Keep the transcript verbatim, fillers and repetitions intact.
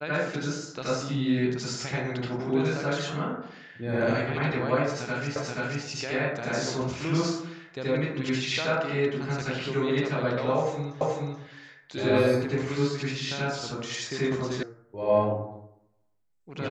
für das, dass die, dass es keine Metropole ist, sag ich mal. Ja, allgemein der White ist da richtig, ist da richtig geil. Da ist so ein Fluss, der mitten durch die Stadt geht. Du kannst da Kilometer weit laufen, laufen äh, mit dem Fluss durch die Stadt. So zehn von zehn. Wow. Oder